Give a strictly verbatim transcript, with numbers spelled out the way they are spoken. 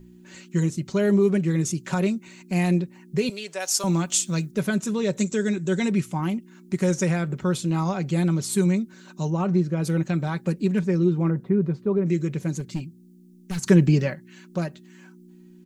You're going to see player movement. You're going to see cutting, and they need that so much. Like defensively, I think they're going to they're going to be fine because they have the personnel. Again, I'm assuming a lot of these guys are going to come back, but even if they lose one or two, they're still going to be a good defensive team. That's going to be there. But